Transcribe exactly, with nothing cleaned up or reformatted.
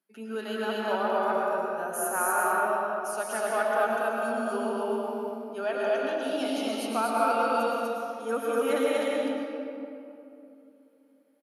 Pendurei na porta da sala, só que a porta me andou. Eu era pequenininha, tinha uns quatro anos, e eu fui ali.